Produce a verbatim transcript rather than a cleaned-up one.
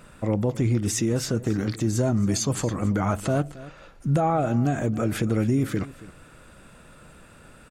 ربطه لسياسة الالتزام بصفر انبعاثات، دعا النائب الفيدرالي في